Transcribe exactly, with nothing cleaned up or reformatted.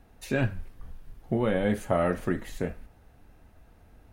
Se, hun er i ferd for yksi.